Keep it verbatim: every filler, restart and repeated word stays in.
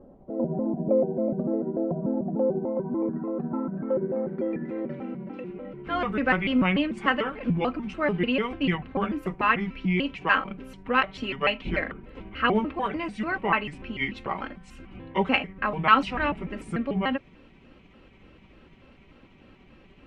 Hello everybody, my name is Heather and welcome to our video, The Importance of Body pH Balance, brought to you right here. How important is your body's pH balance? Okay, I will now start off with a simple metaphor.